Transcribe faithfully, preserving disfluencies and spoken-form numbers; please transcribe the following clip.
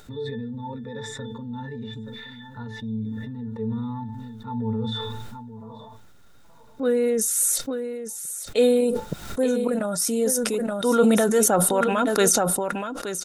solución es no volver a estar con nadie, así en el tema amoroso. Pues, pues, eh, pues bueno, si es que tú lo miras de esa forma, pues esa forma, pues